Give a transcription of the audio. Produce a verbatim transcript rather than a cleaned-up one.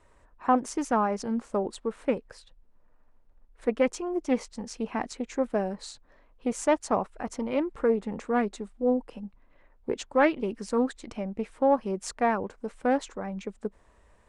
Hunts's eyes and thoughts were fixed. Forgetting the distance he had to traverse, he set off at an imprudent rate of walking, which greatly exhausted him before he had scaled the first range of the